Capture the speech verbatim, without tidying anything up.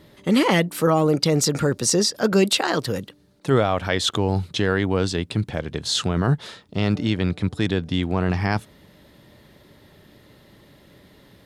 and had, for all intents and purposes, a good childhood. Throughout high school, Jerry was a competitive swimmer and even completed the one and a half